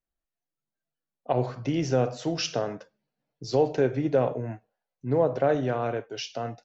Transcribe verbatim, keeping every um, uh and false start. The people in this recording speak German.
Auch dieser Zustand sollte wieder um nur drei Jahre Bestand